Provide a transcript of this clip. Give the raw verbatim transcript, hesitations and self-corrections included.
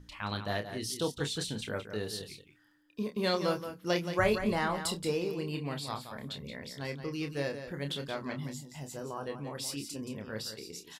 talent that is still persistent throughout the city? You know, look, like right now, today, we need more software engineers. And I believe the provincial government has, has allotted more seats in the universities.